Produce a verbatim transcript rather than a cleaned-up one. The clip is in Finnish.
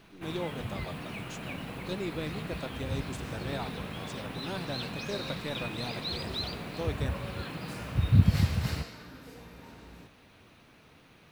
Me johdetaan vaikka yksi nolla. Mutta anyway, minkä takia ei pystytä reagoimaan siellä, kun nähdään, että kerta kerran jälkeen toi kerran.